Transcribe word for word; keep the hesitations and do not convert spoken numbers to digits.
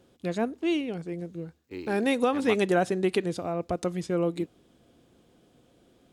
Ya kan? Wih, masih inget gue. Nah ini gue masih ngejelasin dikit nih soal patofisiologi.